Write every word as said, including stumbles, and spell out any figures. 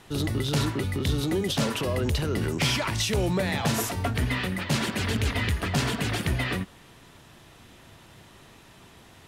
This is, this is, this is an insult to our intelligence. Shut your mouth!